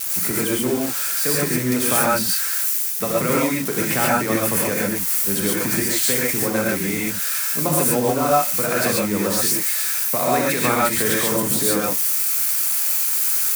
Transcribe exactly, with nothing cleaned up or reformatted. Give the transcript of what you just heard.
because there's no Celtic Rangers fans. They're brilliant, but they can't be unforgiving as well, because they expect to win every game. There's nothing wrong with that, but it is unrealistic. But I like Jim Hardy's press conference there.